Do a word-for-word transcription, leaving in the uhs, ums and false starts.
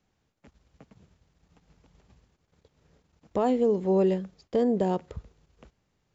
павел воля стендап